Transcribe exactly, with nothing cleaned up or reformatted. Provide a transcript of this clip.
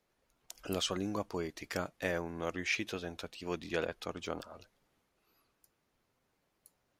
La sua lingua poetica è un riuscito tentativo di dialetto regionale.